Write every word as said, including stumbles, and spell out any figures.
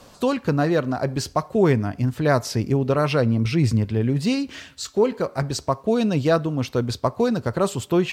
Столько, наверное, обеспокоена инфляцией и удорожанием жизни для людей, сколько обеспокоена, я думаю, что обеспокоена как раз устойчивость